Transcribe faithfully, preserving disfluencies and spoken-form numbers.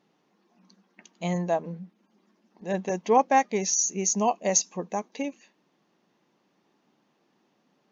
and um, the, the drawback is is not as productive.